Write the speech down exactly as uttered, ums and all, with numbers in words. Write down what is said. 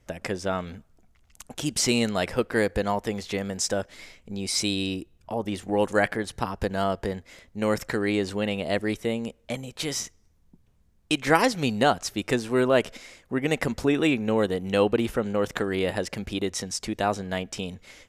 that because um, I keep seeing like Hook Grip and All Things Gym and stuff, and you see all these world records popping up, and North Korea's winning everything, and it just it drives me nuts because we're like we're gonna completely ignore that nobody from North Korea has competed since two thousand nineteen.